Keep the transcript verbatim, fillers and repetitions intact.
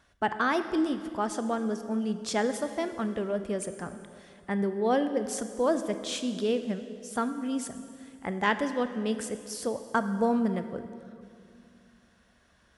But I believe Casaubon was only jealous of him on Dorothea's account, and the world will suppose that she gave him some reason, and that is what makes it so abominable.